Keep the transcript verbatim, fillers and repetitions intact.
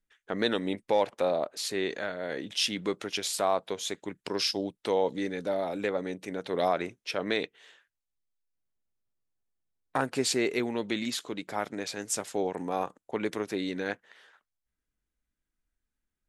A me non mi importa se eh, il cibo è processato, se quel prosciutto viene da allevamenti naturali. Cioè, a me, anche se è un obelisco di carne senza forma, con le proteine,